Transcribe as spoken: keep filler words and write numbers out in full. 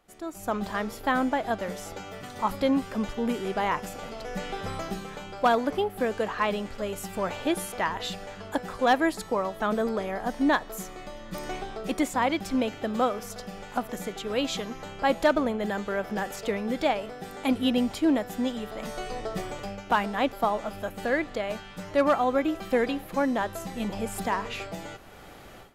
Still sometimes found by others, often completely by accident. While looking for a good hiding place for his stash, a clever squirrel found a layer of nuts. It decided to make the most of the situation by doubling the number of nuts during the day and eating two nuts in the evening. By nightfall of the third day, there were already thirty-four nuts in his stash.